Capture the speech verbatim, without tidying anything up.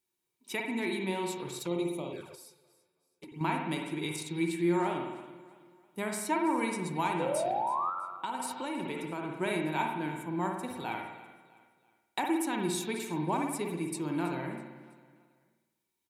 checking their emails or sorting photos. It might make you itch to reach for your own. There are several reasons why not to. I'll explain a bit about the brain that I've learned from Mark Tichelaar. Every time you switch from one activity to another,